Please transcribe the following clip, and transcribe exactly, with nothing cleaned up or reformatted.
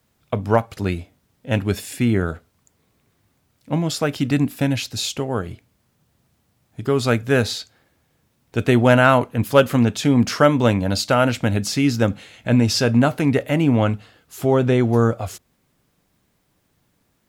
abruptly and with fear, almost like he didn't finish the story. It goes like this: that they went out and fled from the tomb, trembling, and astonishment had seized them, and they said nothing to anyone, for they were afraid.